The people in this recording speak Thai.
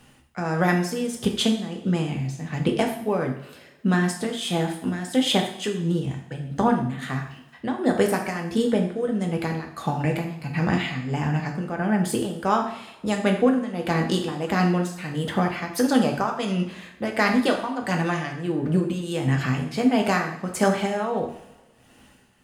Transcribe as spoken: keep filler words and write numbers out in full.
uh, Ramsay's Kitchen Nightmares นะคะ The F Word MasterChef MasterChef Junior เป็นต้นนะคะนอกเหนือไปจากการที่เป็นผู้ดำเนินรายการหลักของรายการแข่งขันทำอาหารแล้วนะคะคุณกอร์ดอน แรมซี่เองก็ยังเป็นผู้ดำเนินรายการอีกหลายรายการบนสถานีโทรทัศน์ซึ่งส่วนใหญ่ก็เป็นรายการที่เกี่ยวข้องกับการทำอาหารอยู่อยู่ดีนะคะอย่างเช่นรายการ Hotel Hell